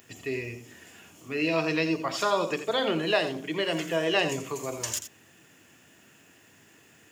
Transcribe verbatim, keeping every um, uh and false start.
Este, mediados del año pasado, temprano en el año, en primera mitad del año fue cuando